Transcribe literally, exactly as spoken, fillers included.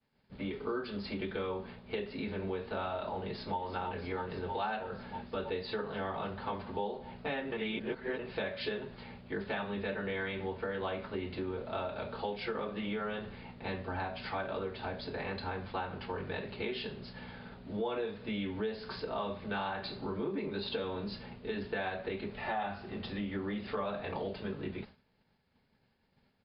The urgency to go hits even with uh, only a small amount of urine in the bladder, but they certainly are uncomfortable. And an infection, your family veterinarian will very likely do a, a culture of the urine and perhaps try other types of anti-inflammatory medications. One of the risks of not removing the stones is that they could pass into the urethra and ultimately become